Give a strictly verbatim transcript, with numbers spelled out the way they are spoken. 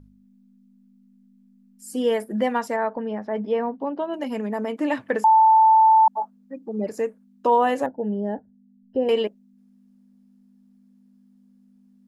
Sí, es demasiada comida. O sea, llega un punto donde genuinamente las personas de comerse toda esa comida que le...